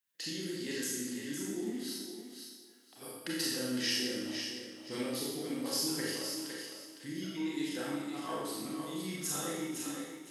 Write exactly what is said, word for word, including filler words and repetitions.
Tiefe jedes Individuums, aber bitte dann nicht sterben, sondern zu gucken, was mache ich, was mache ich, wie gehe ich damit nach außen, wie zeige ich,